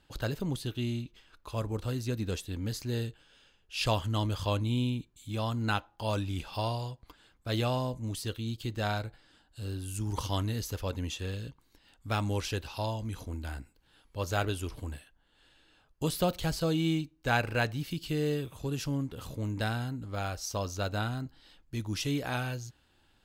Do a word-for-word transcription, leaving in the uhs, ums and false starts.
مختلف موسیقی کاربردهای زیادی داشته، مثل شاهنامه خوانی یا نقالی ها و یا موسیقی که در زورخانه استفاده میشه و مرشدها میخوندند با ضرب زورخونه. استاد کسایی در ردیفی که خودشون خوندن و ساز زدن به گوشه ای از